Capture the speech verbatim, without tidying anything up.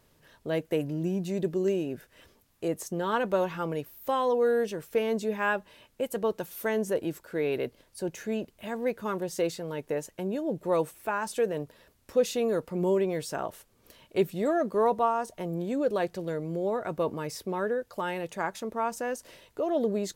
like they lead you to believe. It's not about how many followers or fans you have. It's about the friends that you've created. So treat every conversation like this, and you will grow faster than pushing or promoting yourself. If you're a girl boss and you would like to learn more about my smarter client attraction process, go to louise